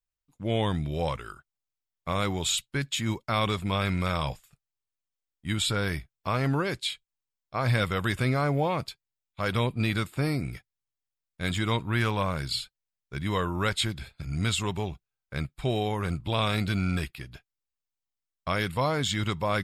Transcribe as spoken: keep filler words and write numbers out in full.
warm water. I will spit you out of my mouth. You say, I am rich. I have everything I want. I don't need a thing. And you don't realize that you are wretched and miserable and poor and blind and naked. I advise you to buy